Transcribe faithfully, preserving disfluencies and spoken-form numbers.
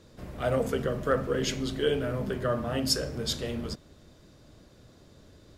I don't think our preparation was good, and I don't think our mindset in this game was